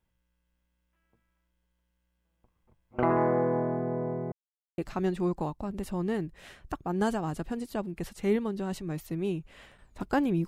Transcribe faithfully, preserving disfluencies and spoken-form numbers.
가면 좋을 것 같고. 근데 저는 딱 만나자마자 편집자분께서 제일 먼저 하신 말씀이 작가님